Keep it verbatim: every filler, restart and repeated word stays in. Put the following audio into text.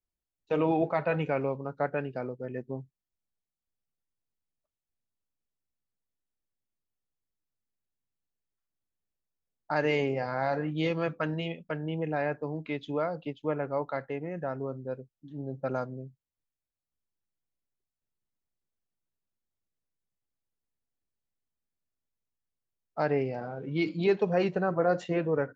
चलो वो कांटा निकालो, अपना कांटा निकालो पहले तो। अरे यार, ये मैं पन्नी पन्नी में लाया तो हूँ। केचुआ केचुआ लगाओ, कांटे में डालो अंदर न, तालाब में। अरे यार, ये ये तो भाई इतना बड़ा छेद हो रखा